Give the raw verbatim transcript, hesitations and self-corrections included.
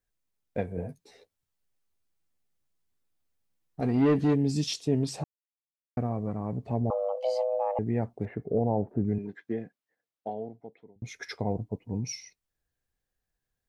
Evet. Hani yediğimiz içtiğimiz her beraber abi tamam. Bizim böyle bir yaklaşık on altı günlük bir Avrupa turumuz. Küçük Avrupa turumuz.